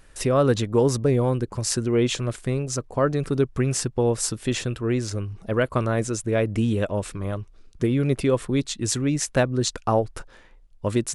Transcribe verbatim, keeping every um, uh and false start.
Theology goes beyond the consideration of things according to the principle of sufficient reason and recognizes the idea of man, the unity of which is re-established out of its